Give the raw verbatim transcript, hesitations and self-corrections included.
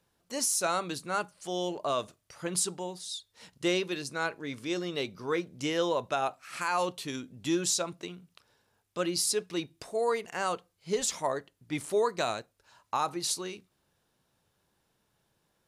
This psalm is not full of principles. David is not revealing a great deal about how to do something, but he's simply pouring out his heart before God. Obviously,